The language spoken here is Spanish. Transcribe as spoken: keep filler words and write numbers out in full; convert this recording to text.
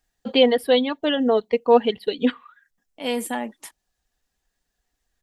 Tienes sueño, pero no te coge el sueño. Exacto.